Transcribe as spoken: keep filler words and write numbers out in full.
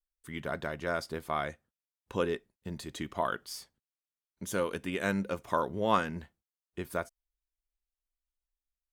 for you to digest if I put it into two parts. And so at the end of part one, if that's